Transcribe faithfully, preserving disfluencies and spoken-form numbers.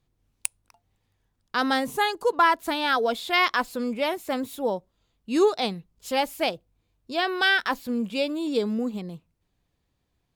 Amansan Kubatan a wɔhwɛ asomdwoe nsɛm so wɔ U N kyerɛ sɛ yɛmma asomdwoe nyi yɛn mu hene.